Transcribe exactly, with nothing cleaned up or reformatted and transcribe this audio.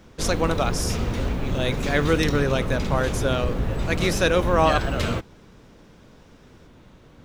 just like one of us. Like, I really, really like that part. So, like you said, overall, yeah, I don't know.